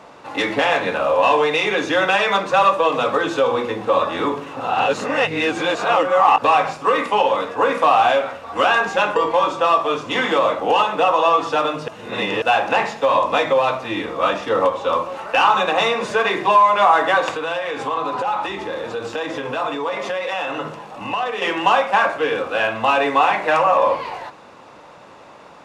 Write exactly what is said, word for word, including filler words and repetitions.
You can, you know. All we need is your name and telephone number so we can call you. Uh, is this Box three four three five, Grand Central Post Office, New York, one zero zero seven six. That next call may go out to you. I sure hope so. Down in Haines City, Florida, our guest today is one of the top D Js at station W H A N, Mighty Mike Hatfield. And Mighty Mike, hello.